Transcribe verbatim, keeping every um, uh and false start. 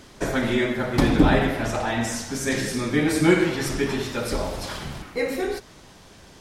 Evangelium Kapitel drei, die Verse eins bis sechzehn. Und wem es möglich ist, bitte ich dazu aufzustehen. Im fünften